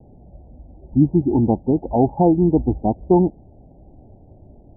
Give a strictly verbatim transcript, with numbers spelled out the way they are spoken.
Die sich unter Deck aufhaltende Besatzung